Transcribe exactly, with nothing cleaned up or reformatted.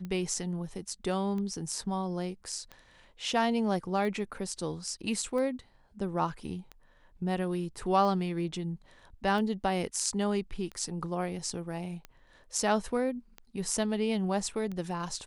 basin with its domes and small lakes, shining like larger crystals. Eastward, the rocky, meadowy Tuolumne region, bounded by its snowy peaks in glorious array. Southward, Yosemite, and westward the vast